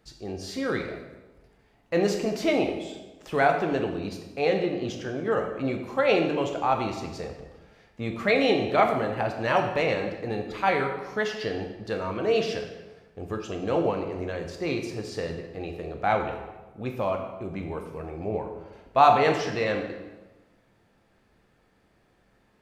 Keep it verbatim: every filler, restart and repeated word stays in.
in Syria. And this continues throughout the Middle East and in Eastern Europe. In Ukraine, the most obvious example. The Ukrainian government has now banned an entire Christian denomination, and virtually no one in the United States has said anything about it. We thought it would be worth learning more. Bob Amsterdam